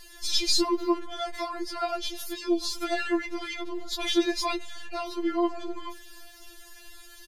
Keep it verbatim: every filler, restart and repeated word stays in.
She's so good, but I can't resist. She feels very clear, but especially this like, how's it going?